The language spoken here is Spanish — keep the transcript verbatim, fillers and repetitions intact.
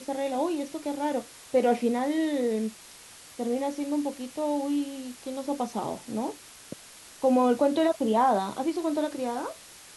esta regla, uy, esto qué raro, pero al final termina siendo un poquito, uy, ¿qué nos ha pasado, no? Como el cuento de la criada. ¿Has visto el cuento de la criada?